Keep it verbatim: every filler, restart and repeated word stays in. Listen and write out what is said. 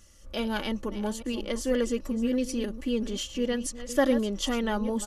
Enga and Port Moresby, as well as a community of P N G students studying in China, most